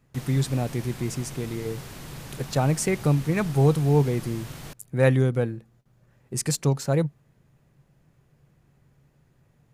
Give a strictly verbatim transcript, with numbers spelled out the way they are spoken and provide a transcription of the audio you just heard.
GPUs बनाती थी pieces के लिए। अचानक से एक कंपनी ना बहुत वो हो गई थी वैल्यूएबल, इसके स्टॉक सारे